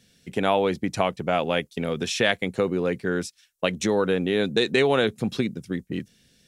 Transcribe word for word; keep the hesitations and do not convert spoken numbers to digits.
it can always be talked about, like, you know, the Shaq and Kobe Lakers, like Jordan. You know, they, they want to complete the three-peat.